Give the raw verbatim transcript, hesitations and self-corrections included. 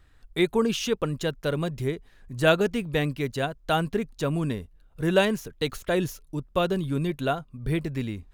एकोणीसशे पंचात्तर मध्ये जागतिक बँकेच्या तांत्रिक चमूने रिलायन्स टेक्सटाईल्स उत्पादन युनिटला भेट दिली.